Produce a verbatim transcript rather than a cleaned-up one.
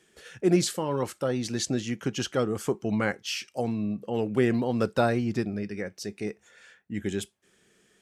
In these far-off days, listeners, you could just go to a football match on, on a whim on the day. You didn't need to get a ticket. You could just